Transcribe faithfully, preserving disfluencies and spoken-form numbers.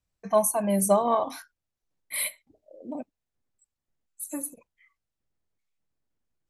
dans sa maison. Donc, c'est ça.